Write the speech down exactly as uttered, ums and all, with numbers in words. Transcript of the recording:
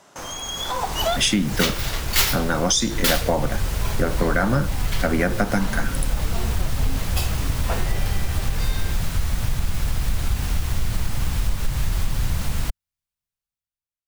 Així i tot, el negoci era pobre i el programa aviat va tancar.